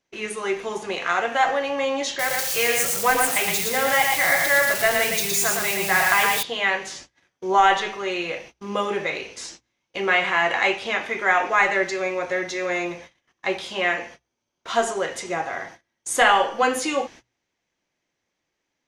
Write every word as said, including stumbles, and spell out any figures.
easily pulls me out of that winning manuscript is once I do know that character, but then they do something that I can't logically motivate in my head. I can't figure out why they're doing what they're doing. I can't puzzle it together. So once you